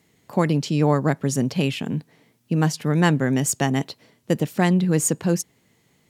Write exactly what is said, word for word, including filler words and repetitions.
according to your representation. You must remember, Miss Bennet, that the friend who is supposed